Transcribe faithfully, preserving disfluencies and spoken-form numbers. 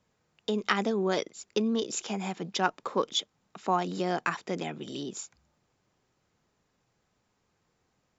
In other words, inmates can have a job coach for a year after their release.